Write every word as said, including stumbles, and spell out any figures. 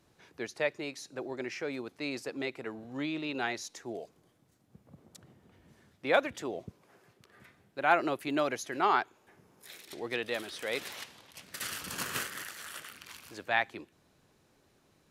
There's techniques that we're going to show you with these that make it a really nice tool. The other tool that I don't know if you noticed or not, that we're going to demonstrate, is a vacuum.